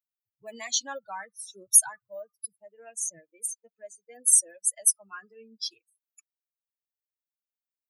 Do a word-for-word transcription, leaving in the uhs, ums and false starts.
When National Guard troops are called to federal service, the President serves as Commander-in-Chief.